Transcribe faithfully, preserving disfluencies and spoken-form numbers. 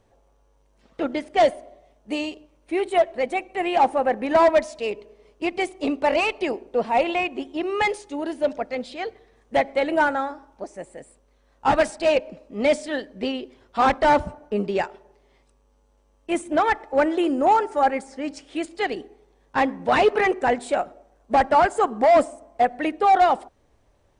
to discuss the future trajectory of our beloved state, it is imperative to highlight the immense tourism potential that Telangana possesses. Our state, nestled the heart of India, is not only known for its rich history and vibrant culture, but also boasts a plethora of